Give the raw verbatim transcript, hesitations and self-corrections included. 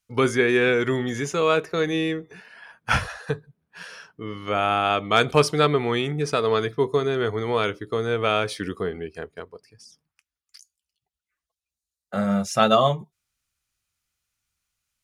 بازی‌های رومیزی صحبت کنیم و من پاس میدم به معین یه سلام علیک بکنه، مهمون معرفی کنه و شروع کنیم یکم کم پادکست. سلام،